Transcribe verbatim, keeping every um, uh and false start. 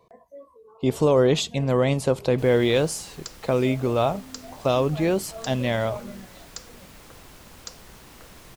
He flourished in the reigns of Tiberius, Caligula, Claudius, and Nero.